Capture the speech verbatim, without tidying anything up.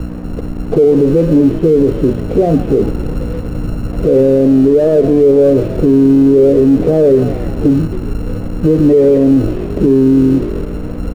called the Veterinary Services Council, and the idea was to uh, encourage the veterinarians to